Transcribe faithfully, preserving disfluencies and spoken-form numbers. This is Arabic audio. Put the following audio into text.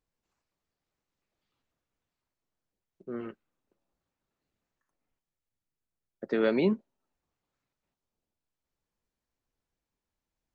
مم. هتبقى مين؟